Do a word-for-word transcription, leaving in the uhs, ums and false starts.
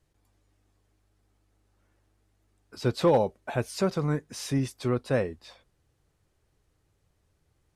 The top had certainly ceased to rotate.